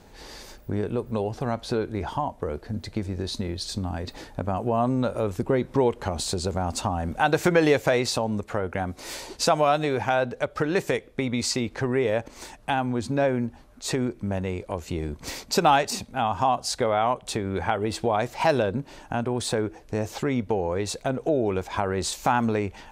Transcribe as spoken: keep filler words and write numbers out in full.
We at Look North are absolutely heartbroken to give you this news tonight about one of the great broadcasters of our time and a familiar face on the programme. Someone who had a prolific B B C career and was known to many of you. Tonight, our hearts go out to Harry's wife, Helen, and also their three boys and all of Harry's family